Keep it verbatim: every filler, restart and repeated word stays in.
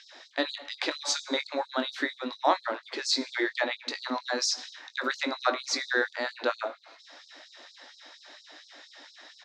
And it can also make more money for you in the long run because you know you're getting to analyze everything a lot easier and uh,